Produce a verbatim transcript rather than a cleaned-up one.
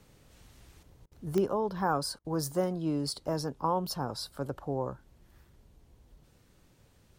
The old house was then used as an almshouse for the poor.